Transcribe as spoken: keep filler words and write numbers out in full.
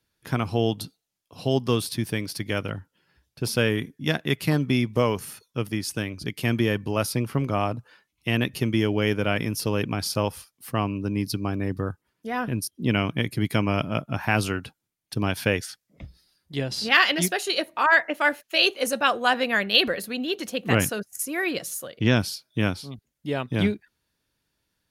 kind of hold hold those two things together to say, yeah, it can be both of these things. It can be a blessing from God, and it can be a way that I insulate myself from the needs of my neighbor. Yeah. And, you know, it can become a, a hazard to my faith. Yes. Yeah. And you, especially if our if our faith is about loving our neighbors, we need to take that right. so seriously. Yes. Yes. Yeah. yeah. You